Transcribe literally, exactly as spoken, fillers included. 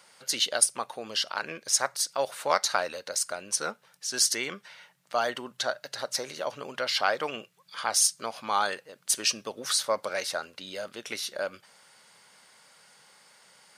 Hört sich erstmal komisch an. Es hat auch Vorteile, das ganze System, weil du ta- tatsächlich auch eine Unterscheidung hast nochmal zwischen Berufsverbrechern, die ja wirklich ähm,